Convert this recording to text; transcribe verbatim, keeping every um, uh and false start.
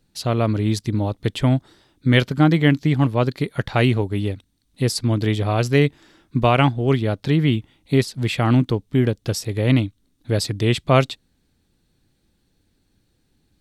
ਸਾਲਾ ਮਰੀਜ਼ ਦੀ ਮੌਤ ਪਿੱਛੋਂ ਮ੍ਰਿਤਕਾਂ ਦੀ ਗਿਣਤੀ ਹੁਣ ਵੱਧ ਕੇ ਅਠਾਈ ਹੋ ਗਈ ਹੈ। ਇਸ ਸਮੁੰਦਰੀ ਜਹਾਜ਼ ਦੇ ਬਾਰਾਂ ਹੋਰ ਯਾਤਰੀ ਵੀ ਇਸ ਵਿਸ਼ਾਣੂ ਤੋਂ ਪੀੜਤ ਦੱਸੇ ਗਏ ਨੇ। ਵੈਸੇ ਦੇਸ਼ ਭਰ 'ਚ